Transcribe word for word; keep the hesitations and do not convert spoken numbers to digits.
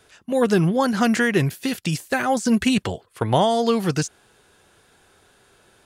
More than one hundred fifty thousand people from all over the